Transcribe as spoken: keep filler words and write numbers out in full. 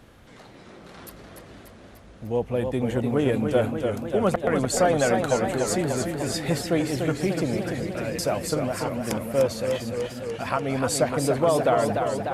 Well played, Ding Junhui, and uh, almost like Barry was saying there in commentary, it seems as if history is repeating itself. Something that happened in the first session, happening in the second as well, Darren.